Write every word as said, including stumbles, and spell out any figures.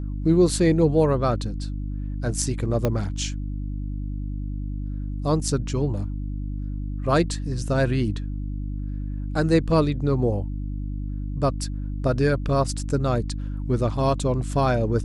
we will say no more about it, and seek another match." Answered Julnar, "Right is thy rede." And they parleyed no more. But Badr passed the night with a heart on fire with